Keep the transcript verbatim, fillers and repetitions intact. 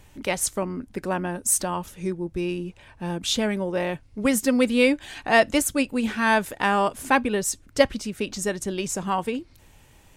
guests from the Glamour staff who will be uh, sharing all their wisdom with you. Uh, this week we have our fabulous Deputy Features Editor Lisa Harvey.